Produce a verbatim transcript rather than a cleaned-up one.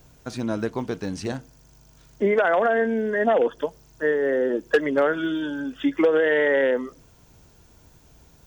nacional de competencia? Y ahora en, en agosto eh, terminó el ciclo de